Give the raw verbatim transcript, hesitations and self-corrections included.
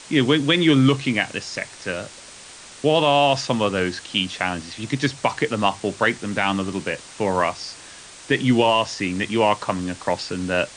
you know, when, when you're looking at this sector, what are some of those key challenges? If you could just bucket them up or break them down a little bit for us, that you are seeing, that you are coming across, and that